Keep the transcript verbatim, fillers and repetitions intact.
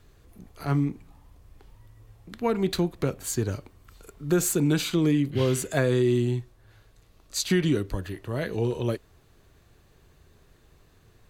Um, why don't we talk about the setup? This initially was a studio project, right? Or, or like